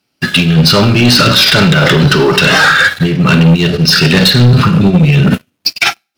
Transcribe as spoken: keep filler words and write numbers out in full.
dienen Zombies als Standarduntote, neben animierten Skeletten und Mumien.